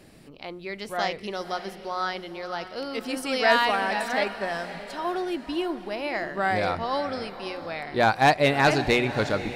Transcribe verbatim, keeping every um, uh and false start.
and you're just right. like, you know, Love is Blind, and you're like, ooh, if you see red flags, take them. Totally be aware. Right. Yeah. Totally be aware. Yeah, and as a dating coach, I'd be